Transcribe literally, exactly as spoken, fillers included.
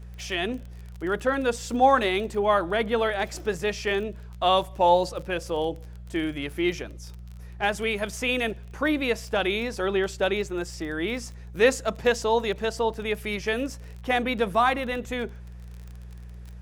We return this morning to our regular exposition of Paul's epistle to the Ephesians. As we have seen in previous studies, earlier studies in this series, this epistle, the epistle to the Ephesians, can be divided into